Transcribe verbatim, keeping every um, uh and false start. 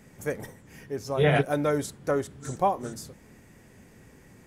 thing. It's like, yeah. and those those compartments